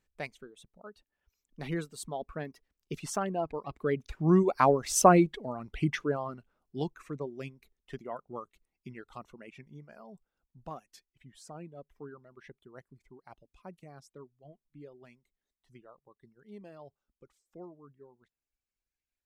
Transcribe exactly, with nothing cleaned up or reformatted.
Thanks for your support. Now here's the small print. If you sign up or upgrade through our site or on Patreon, look for the link to the artwork in your confirmation email. But if you sign up for your membership directly through Apple Podcasts, there won't be a link to the artwork in your email, but forward your